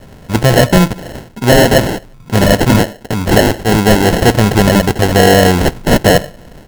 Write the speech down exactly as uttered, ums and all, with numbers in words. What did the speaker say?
because I think the the the the the the the the because the